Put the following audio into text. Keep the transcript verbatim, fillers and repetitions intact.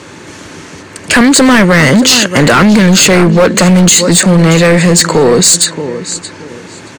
Come to my ranch, and I'm going to show you what damage the tornado has caused.